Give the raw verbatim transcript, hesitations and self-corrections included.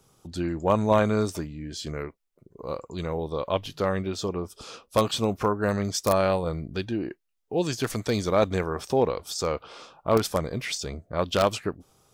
do one-liners. They use, you know, uh, you know, all the object-oriented sort of functional programming style, and they do all these different things that I'd never have thought of. So I always find it interesting. Our JavaScript